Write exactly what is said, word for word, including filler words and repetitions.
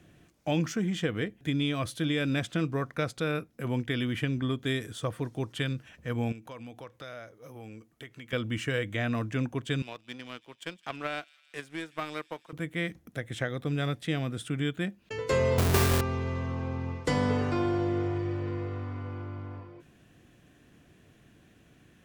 অংশ হিসেবে তিনি অস্ট্রেলিয়ার ন্যাশনাল ব্রডকাস্টার এবং টেলিভিশনগুলোতে সফর করছেন এবং কর্মকর্তা এবং টেকনিক্যাল বিষয়ে জ্ঞান অর্জন করছেন, মত বিনিময় করছেন। আমরা এসবিএস বাংলার পক্ষ থেকে তাকে স্বাগতম জানাচ্ছি আমাদের স্টুডিওতে।